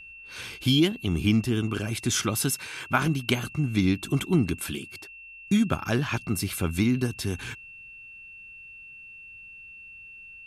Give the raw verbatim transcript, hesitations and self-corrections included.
Hier, im hinteren Bereich des Schlosses, waren die Gärten wild und ungepflegt. Überall hatten sich verwilderte,